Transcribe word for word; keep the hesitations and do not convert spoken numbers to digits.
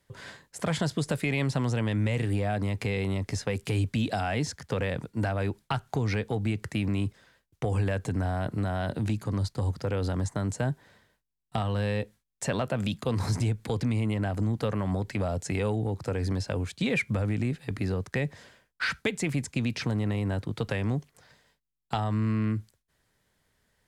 Strašná spústa firiem samozrejme meria nejaké, nejaké svoje K P Is, ktoré dávajú akože objektívny pohľad na, na výkonnosť toho, ktorého zamestnanca, ale celá tá výkonnosť je podmienená vnútornou motiváciou, o ktorej sme sa už tiež bavili v epizódke, špecificky vyčlenenej na túto tému. Um,